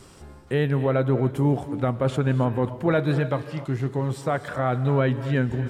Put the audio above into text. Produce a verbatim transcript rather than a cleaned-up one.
Et nous voilà de retour dans Passionnément Votre pour la deuxième partie que je consacre à No I D, un groupe